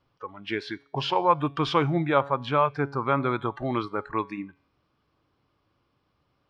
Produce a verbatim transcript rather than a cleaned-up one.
të mëngjesit. Kosova do të pësoj humbja afatgjate të vendeve të punës dhe prodhimit.